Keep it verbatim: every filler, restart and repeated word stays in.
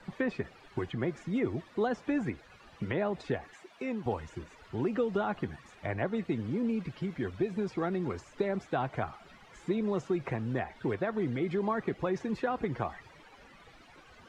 efficient, which makes you less busy. Mail checks, invoices, legal documents, and everything you need to keep your business running with Stamps dot com. Seamlessly connect with every major marketplace and shopping cart.